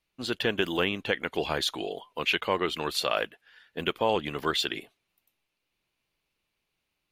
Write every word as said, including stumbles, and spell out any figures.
attended Lane Technical High School on Chicago's North Side and DePaul University.